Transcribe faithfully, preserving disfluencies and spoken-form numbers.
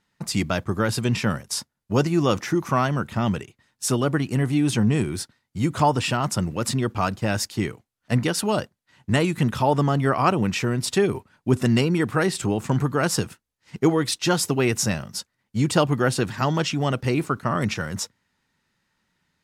Brought to you by Progressive Insurance. Whether you love true crime or comedy, celebrity interviews or news, you call the shots on what's in your podcast queue. And guess what? Now you can call them on your auto insurance too with the Name Your Price tool from Progressive. It works just the way it sounds. You tell Progressive how much you want to pay for car insurance,